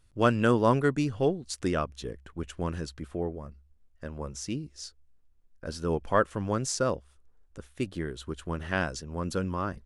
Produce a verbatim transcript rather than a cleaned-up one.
One no longer beholds the object which one has before one, and one sees, as though apart from oneself, the figures which one has in one's own mind.